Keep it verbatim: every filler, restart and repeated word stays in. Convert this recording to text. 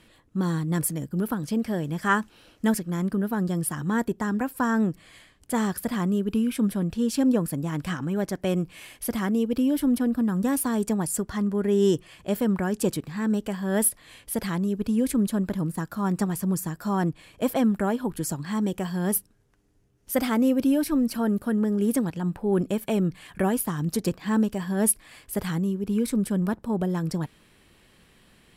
มานำเสนอคุณผู้ฟังเช่นเคยนะคะนอกจากนั้นคุณผู้ฟังยังสามารถติดตามรับฟังจากสถานีวิทยุชุมชนที่เชื่อมโยงสัญญาณค่ะไม่ว่าจะเป็นสถานีวิทยุชุมชนคนหนองย่าไซจังหวัดสุพรรณบุรี เอฟ เอ็ม หนึ่งร้อยเจ็ดจุดห้า เมกะเฮิรตซ์สถานีวิทยุชุมชนปฐมสาครจังหวัดสมุทรสาคร เอฟ เอ็ม หนึ่งร้อยหกจุดสองห้า เมกะเฮิรตซ์สถานีวิทยุชุมชนคนเมืองลี้จังหวัดลำพูน เอฟ เอ็ม หนึ่งร้อยสามจุดเจ็ดห้า เมกะเฮิรตซ์สถานีวิทยุชุมชนวัดโพบัลลังก์จังหวัด